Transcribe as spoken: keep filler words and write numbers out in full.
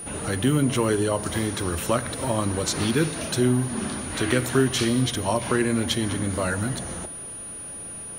I do enjoy the opportunity to reflect on what's needed to, to get through change, to operate in a changing environment.